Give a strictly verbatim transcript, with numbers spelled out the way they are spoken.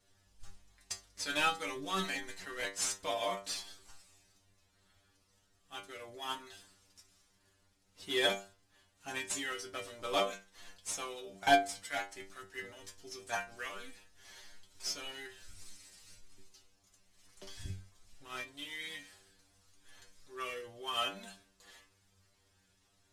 So now I've got a one in the correct spot. I've got a one here. I need zeros above and below it. So I'll add and subtract the appropriate multiples of that row. So my new row one